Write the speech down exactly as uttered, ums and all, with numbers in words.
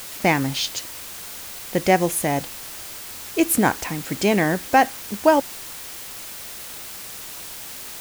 famished. The devil said, "It's not time for dinner, but, well,